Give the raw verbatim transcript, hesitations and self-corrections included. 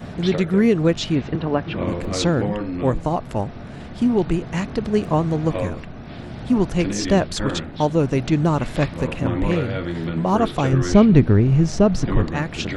In the degree in which he is intellectually concerned or thoughtful, he will be actively on the lookout. He will take steps which, although they do not affect the campaign, modify in some degree his subsequent actions.